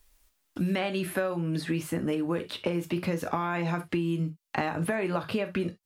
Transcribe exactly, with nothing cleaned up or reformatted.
many films recently, which is because I have been uh, very lucky. I've been